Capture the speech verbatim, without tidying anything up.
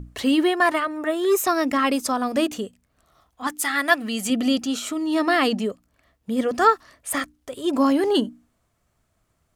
फ्रिवेमा राम्रैसँग गाडी चलाउँदै थिएँ, अचानक भिजिबिलिटी शून्यमा आइदियो। मेरो त सातै गयो नि!